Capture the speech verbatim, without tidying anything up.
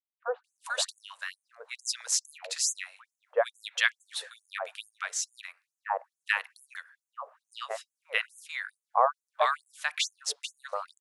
First, then, it's a mistake to say, with the objectives who you begin by saying, that anger, love, and fear are affections purely